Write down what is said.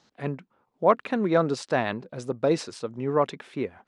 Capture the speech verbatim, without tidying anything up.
And what can we understand as the basis of neurotic fear?